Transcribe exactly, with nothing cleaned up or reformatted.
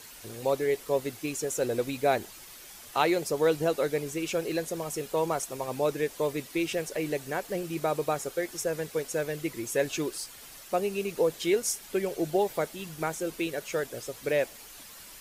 ng moderate COVID cases sa lalawigan. Ayon sa World Health Organization, ilan sa mga sintomas ng mga moderate COVID patients ay lagnat na hindi bababa sa thirty-seven point seven degrees Celsius, panginginig o chills, tuyong ubo, fatigue, muscle pain at shortness of breath.